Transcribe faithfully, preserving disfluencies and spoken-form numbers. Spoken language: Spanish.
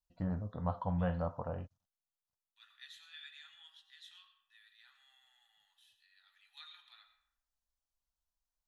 que es lo que más convenga por ahí. Bueno, eso deberíamos, eso deberíamos eh, averiguarlo para